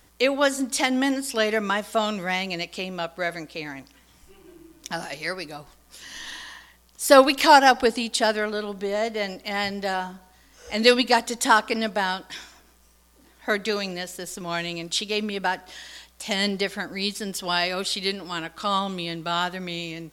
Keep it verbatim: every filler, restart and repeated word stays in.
It wasn't ten minutes later, my phone rang and it came up, Reverend Karen. I thought, here we go. So we caught up with each other a little bit, and and uh, and then we got to talking about her doing this this morning, and she gave me about ten different reasons why. Oh, she didn't want to call me and bother me, and